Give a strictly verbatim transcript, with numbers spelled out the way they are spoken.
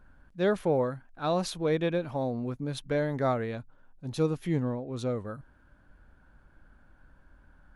Therefore, Alice waited at home with Miss Berengaria until the funeral was over.